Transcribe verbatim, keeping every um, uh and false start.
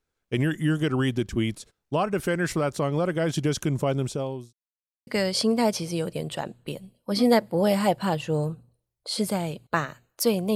and you're you're going to read the tweets. A lot of defenders for that song, a lot of guys who just couldn't find themselves. 这个心态其实有点转变，我现在不会害怕说是在把最内